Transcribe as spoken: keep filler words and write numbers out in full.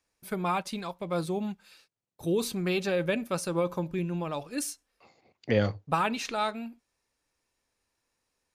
für Martin, auch bei, bei so einem großen Major-Event, was der World Grand Prix nun mal auch ist. Ja. Barney schlagen,